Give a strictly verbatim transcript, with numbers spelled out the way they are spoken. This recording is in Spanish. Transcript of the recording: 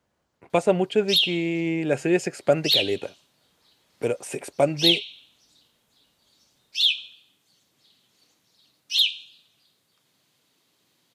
Pasa mucho de que la serie se expande caleta, pero se expande.